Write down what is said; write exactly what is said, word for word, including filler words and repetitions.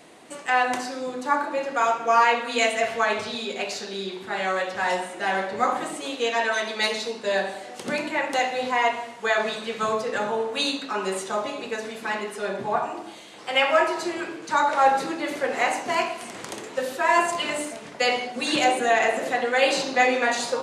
Um, to talk a bit about why we as F Y G actually prioritize direct democracy. Gerard already mentioned the spring camp that we had, where we devoted a whole week on this topic because we find it so important. And I wanted to talk about two different aspects. The first is that we as a, as a federation very much support